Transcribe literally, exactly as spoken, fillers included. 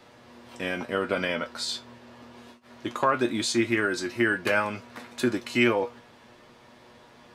and aerodynamics. The card that you see here is adhered down to the keel